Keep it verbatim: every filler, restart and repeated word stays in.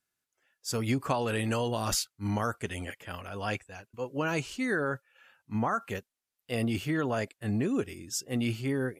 So you call it a no-loss marketing account. I like that. But when I hear market and you hear like annuities and you hear